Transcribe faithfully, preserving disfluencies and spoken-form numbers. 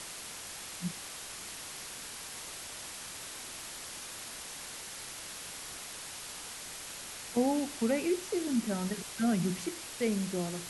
어 그래 일찍 은퇴하네. 나 육십 대인 줄 알았어.